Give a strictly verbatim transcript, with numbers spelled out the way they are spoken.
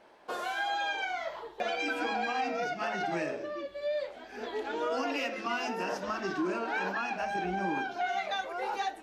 If your mind is managed well, only a mind that's managed well, a mind that's renewed,